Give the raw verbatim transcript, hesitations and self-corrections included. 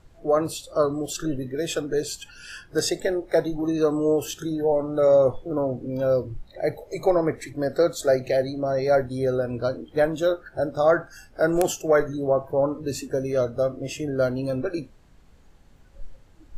ones are mostly regression based. The second categories are mostly on uh, you know uh, econometric methods like ARIMA, A R D L and Ganger. And third and most widely worked on basically are the machine learning and the deep